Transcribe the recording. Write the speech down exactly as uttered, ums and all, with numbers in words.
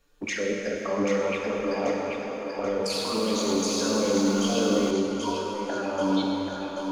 trait that founders are looking at, whether it's cruising, selling, polling, um,